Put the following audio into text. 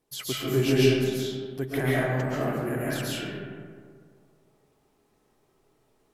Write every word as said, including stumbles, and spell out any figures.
With visions, the camera drive your answer.